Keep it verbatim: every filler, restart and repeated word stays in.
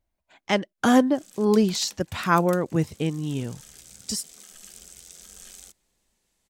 and unleash the power within you. Just